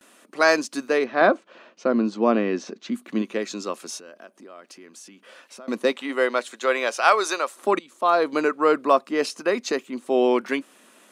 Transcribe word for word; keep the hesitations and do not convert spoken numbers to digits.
plans did they have? Simon Zwane is Chief Communications Officer at the R T M C. Simon, thank you very much for joining us. I was in a forty-five minute roadblock yesterday checking for drink